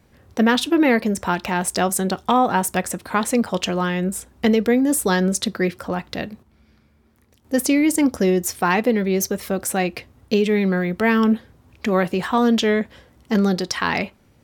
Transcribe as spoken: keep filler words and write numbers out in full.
The Mashed Up Americans podcast delves into all aspects of crossing culture lines, and they bring this lens to Grief Collected. The series includes five interviews with folks like Adrienne Maree Brown, Dorothy Hollinger, and Linda Tai.